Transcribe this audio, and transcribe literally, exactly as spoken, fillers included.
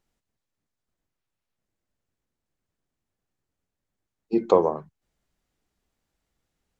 اكيد طبعا.